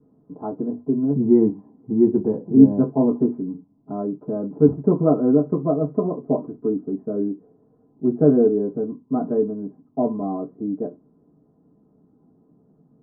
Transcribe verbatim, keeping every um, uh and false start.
antagonist in this. He is. He is a bit. He's yeah. the politician. Like, um, so to talk about, uh, let's talk about let's talk about the plot just briefly. So we said earlier, so Matt Damon's on Mars. He gets